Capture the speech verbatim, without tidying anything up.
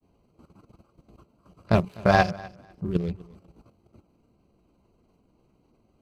Kind of fat, really.